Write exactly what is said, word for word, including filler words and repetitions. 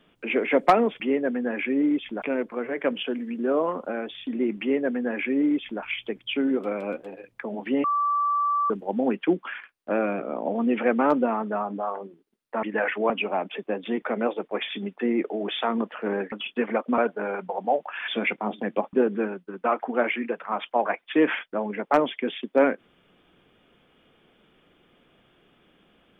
Je, je pense bien aménagé. Si un projet comme celui-là, euh, s'il est bien aménagé, si l'architecture euh, convient de Bromont et tout, euh, on est vraiment dans, dans, dans, dans le villageois durable, c'est-à-dire commerce de proximité au centre euh, du développement de Bromont. Ça, je pense, c'est important de, de, de, d'encourager le transport actif. Donc, je pense que c'est un